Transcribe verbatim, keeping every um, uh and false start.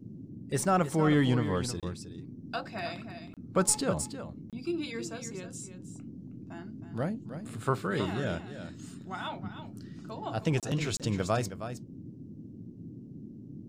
It's not a four-year university. university. Okay. okay. But still. But still. You can get your associates then. then. Right? Right. For, for free, yeah. yeah. yeah. Wow. Wow. Cool. I think it's I interesting, think it's interesting device. device